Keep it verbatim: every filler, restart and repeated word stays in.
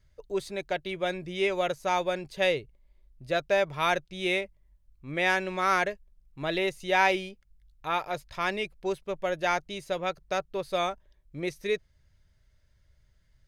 उष्णकटिबन्धीय वर्षावन छै, जतय भारतीय, म्यांमार, मलेशियाइ आ स्थानिक पुष्प प्रजातिसभक तत्वसँ मिश्रित